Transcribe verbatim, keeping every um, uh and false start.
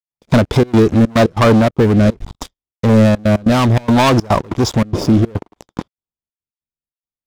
kind of pave it and then let it harden up overnight. And uh, now I'm hauling logs out like this one you see here.